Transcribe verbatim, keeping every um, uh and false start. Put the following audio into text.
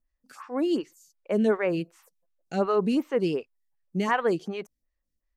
increase in the rates of obesity. Natalie, can you